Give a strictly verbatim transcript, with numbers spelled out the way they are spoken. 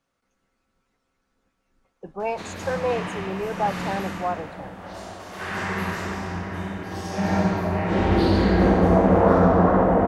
The branch terminates in the nearby town of Watertown.